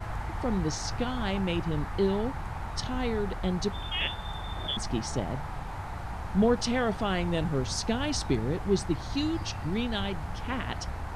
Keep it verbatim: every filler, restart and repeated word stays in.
from the sky made him ill, tired, and depressed, he said. More terrifying than her sky spirit was the huge green-eyed cat